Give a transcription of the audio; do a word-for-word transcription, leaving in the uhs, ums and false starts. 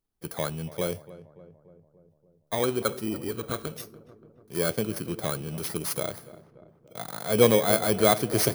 the Tanyan play. I'll leave it up to you. Do you have a preference? Yeah, I think we should do Tanyan just for the stack. I don't know, I, I drafted this